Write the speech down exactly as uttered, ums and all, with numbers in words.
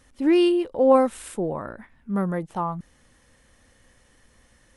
Three or four, murmured Thong.